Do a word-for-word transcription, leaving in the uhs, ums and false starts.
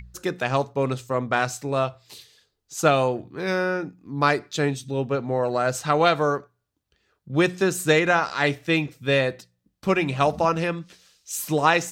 Let's get the health bonus from Bastila. So, eh, might change a little bit more or less. However, with this Zeta, I think that putting health on him, Slice